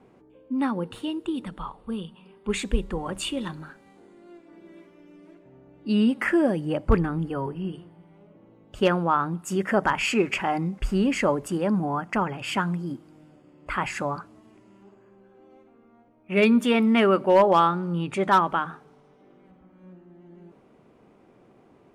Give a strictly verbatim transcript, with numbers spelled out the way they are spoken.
那我天地的宝位不是被夺去了吗？一刻也不能犹豫，天王即刻把侍臣皮首结魔召来商议。他说：人间那位国王你知道吧？